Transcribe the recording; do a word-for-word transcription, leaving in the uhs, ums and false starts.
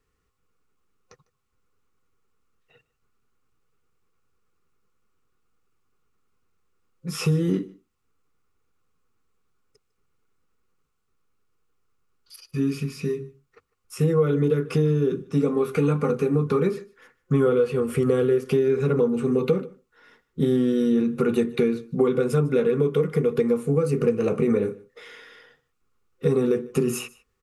Sí, sí, sí, sí. Sí, igual mira que, digamos que en la parte de motores, mi evaluación final es que desarmamos un motor y el proyecto es vuelve a ensamblar el motor que no tenga fugas y prenda la primera. En electricidad.